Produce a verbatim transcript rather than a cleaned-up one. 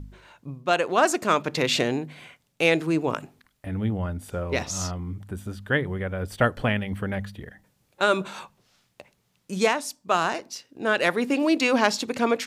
But it was a competition, and we won. And we won. So yes. um, this is great. We got to start planning for next year. Um, yes, but not everything we do has to become a